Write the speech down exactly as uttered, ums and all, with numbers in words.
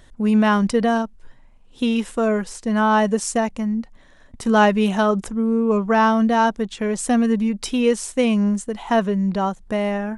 We mounted up, he first and I the second, till I beheld through a round aperture some of the beauteous things that heaven doth bear.